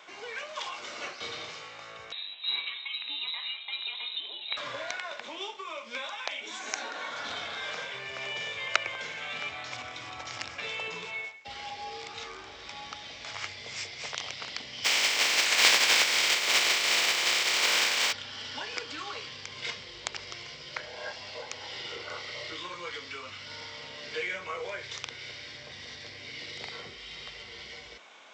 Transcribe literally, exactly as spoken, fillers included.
Taking out my wife.